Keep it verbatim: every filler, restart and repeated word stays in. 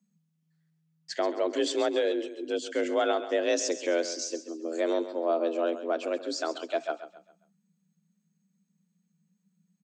Parce qu'en plus, moi, de, de ce que je vois, l'intérêt, c'est que si c'est vraiment pour réduire les courbatures et tout, c'est un truc à faire.